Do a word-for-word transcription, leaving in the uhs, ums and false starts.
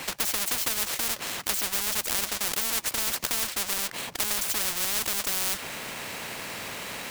ein bisschen sicherer fühle. Also wenn ich jetzt einfach einen Index nachkaufe, dann, dann ist die Award und der